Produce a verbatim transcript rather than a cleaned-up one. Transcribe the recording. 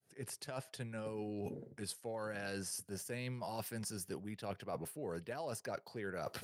it's tough to know as far as the same offenses that we talked about before. Dallas got cleared up